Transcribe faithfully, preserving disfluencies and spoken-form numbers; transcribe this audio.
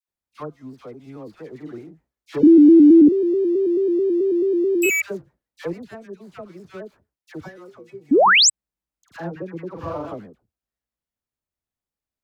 Pode ir, pode ir, really. So, anytime you do some research to find out something new, and then you make a product from it.